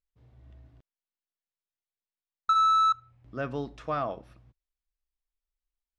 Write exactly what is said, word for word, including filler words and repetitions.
Level twelve.